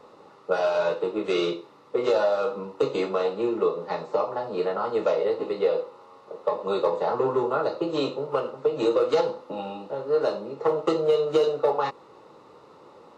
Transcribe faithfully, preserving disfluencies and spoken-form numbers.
Và thưa quý vị, bây giờ cái chuyện mà dư luận hàng xóm láng giềng đã nói như vậy đó, thì bây giờ người cộng sản luôn luôn nói là cái gì cũng mình cũng phải dựa vào dân, ừ. Tức là những thông tin nhân dân, công an